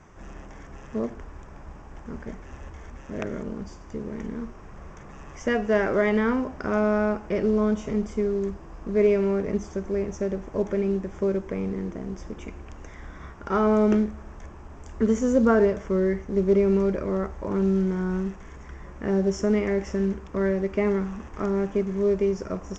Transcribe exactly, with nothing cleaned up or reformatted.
Whoop. Okay. Whatever it wants to do right now. Except that right now, uh, it launched into video mode instantly instead of opening the photo pane and then switching. Um, this is about it for the video mode or on uh, uh, the Sony Ericsson or the camera uh, capabilities of the